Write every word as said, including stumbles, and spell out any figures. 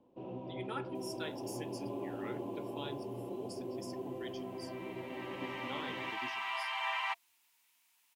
The United States Census Bureau defines four statistical regions, with nine divisions.